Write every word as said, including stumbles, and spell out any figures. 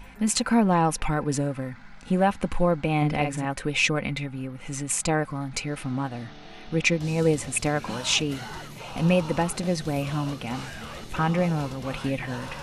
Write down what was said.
Mister Carlyle's part was over. He left the poor band exiled to a short interview with his hysterical and tearful mother, Richard nearly as hysterical as she, and made the best of his way home again, pondering over what he had heard.